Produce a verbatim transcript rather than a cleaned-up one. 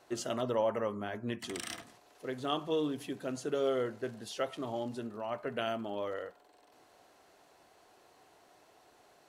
is another order of magnitude. For example, if you consider the destruction of homes in Rotterdam or